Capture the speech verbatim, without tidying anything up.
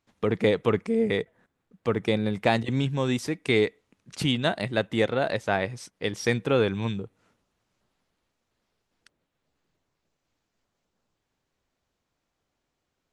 Porque, porque, porque en el kanji mismo dice que China es la tierra, esa es el centro del mundo.